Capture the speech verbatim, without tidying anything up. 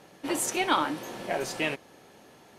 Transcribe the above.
The skin on. Yeah, the skin.